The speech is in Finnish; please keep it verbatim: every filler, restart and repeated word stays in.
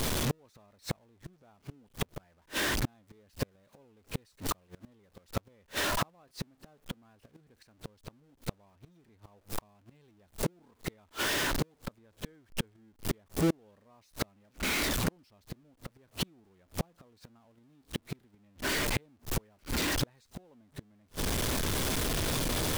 Vuosaaressa oli hyvä muuttopäivä. Näin viesteilee Olli Keskikallio neljätoista vuotias. Havaitsimme Täyttömäeltä yhdeksäntoista muuttavaa hiirihaukkaa, neljä kurkea, muuttavia töyhtöhyyppiä kulorastaan ja runsaasti muuttavia kiuruja. Paikallisena oli niittykirvinen hemppoja lähes kolmenkymmenen